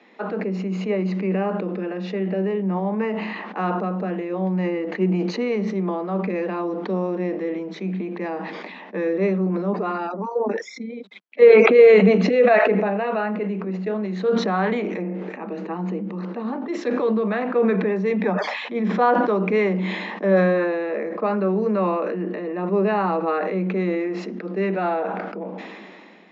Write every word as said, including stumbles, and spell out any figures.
Il fatto che si sia ispirato per la scelta del nome a Papa Leone tredicesimo, no? Che era autore dell'enciclica eh, Rerum Novarum, sì, che, che diceva che parlava anche di questioni sociali eh, abbastanza importanti, secondo me, come per esempio il fatto che eh, quando uno eh, lavorava e che si poteva